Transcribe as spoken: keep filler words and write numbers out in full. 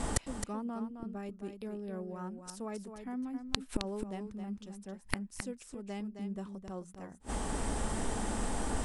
have gone on by the earlier one, so I determined to follow them to Manchester and search for them in the hotels there.